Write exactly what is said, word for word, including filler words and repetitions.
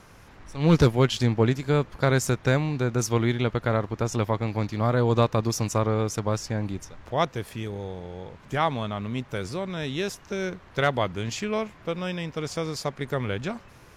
Sunt multe voci din politică care se tem de dezvăluirile pe care ar putea să le facă în continuare odată adus în țară Sebastian Ghiță. Poate fi o teamă în anumite zone, este treaba dânșilor, pe noi ne interesează să aplicăm legea.